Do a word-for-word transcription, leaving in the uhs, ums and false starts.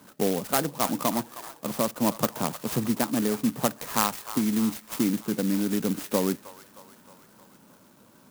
hvor vores radioprogrammer kommer, og der så også kommer podcast. Og så er vi i gang med at lave sådan en podcast-delingstjeneste, der minder lidt om Story.